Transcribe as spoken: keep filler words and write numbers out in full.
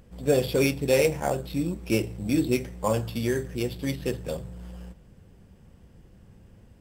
I'm going to show you today how to get music onto your P S three system.